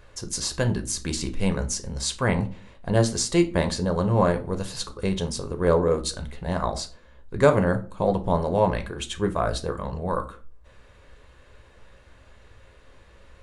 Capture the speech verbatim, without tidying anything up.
had suspended specie payments in the spring, and as the state banks in Illinois were the fiscal agents of the railroads and canals, the governor called upon the lawmakers to revise their own work.